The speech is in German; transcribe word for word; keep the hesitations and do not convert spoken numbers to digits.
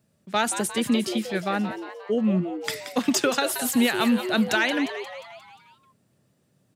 warst das definitiv. Wir waren oben. Und du hast es mir am, an deinem